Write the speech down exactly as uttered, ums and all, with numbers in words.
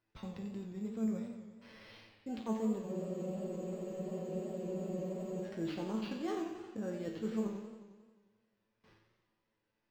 Trentaine de bénévoles, ouais. Une trentaine de bénévoles. Ça marche bien, il euh, y a toujours